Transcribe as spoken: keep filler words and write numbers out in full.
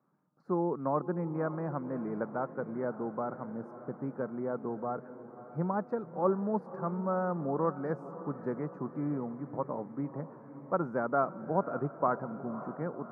सो northern India में हमने लेह लद्दाख कर लिया दो बार, हमने स्पीति कर लिया दो बार। हिमाचल ऑलमोस्ट हम मोर और लेस कुछ जगह छूटी हुई होंगी, बहुत ऑफबीट है, पर ज़्यादा बहुत अधिक पार्ट हम घूम चुके हैं।